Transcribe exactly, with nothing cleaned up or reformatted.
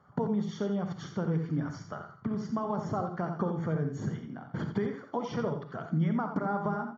pomieszczenia w czterech miastach, plus mała salka konferencyjna. W tych ośrodkach nie ma prawa